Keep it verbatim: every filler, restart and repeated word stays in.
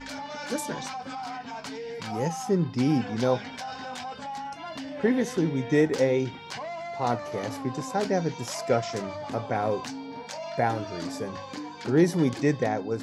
listeners. Yes, indeed. You know, previously we did a podcast. We decided to have a discussion about boundaries, and the reason we did that was